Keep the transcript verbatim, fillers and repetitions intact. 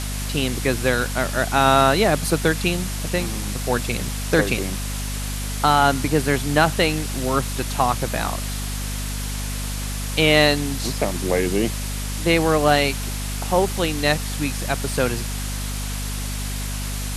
thirteen because they're uh, uh yeah episode thirteen I think mm. fourteen thirteen, thirteen. Um, because there's nothing worth to talk about. And that sounds lazy. They were like, hopefully next week's episode is